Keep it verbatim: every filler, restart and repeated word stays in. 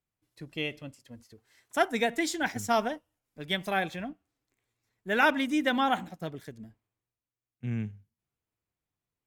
تو كيه ألفين واثنين وعشرين. تصدق قلت شنو احس هذا الجيم ترايل شنو الالعاب الجديده ما راح نحطها بالخدمه. امم